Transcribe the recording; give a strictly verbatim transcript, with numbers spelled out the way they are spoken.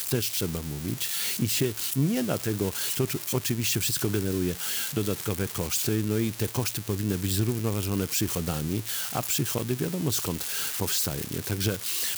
też trzeba mówić i się nie da tego, to oczywiście wszystko generuje dodatkowe koszty, no i te koszty powinny być zrównoważone przychodami, a przychody wiadomo skąd powstają. Nie? Także